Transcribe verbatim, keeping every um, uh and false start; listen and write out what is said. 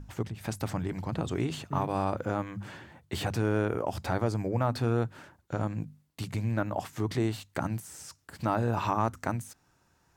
wirklich fest davon leben konnte, also ich, mhm. aber ähm, ich hatte auch teilweise Monate, ähm, die gingen dann auch wirklich ganz knallhart, ganz